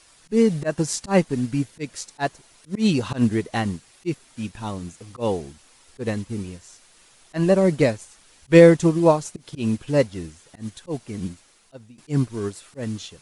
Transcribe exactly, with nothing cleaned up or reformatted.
bid that the stipend be fixed at three hundred and fifty pounds of gold, good Anthemius, and let our guests bear to Ruas the king pledges and tokens of the emperor's friendship.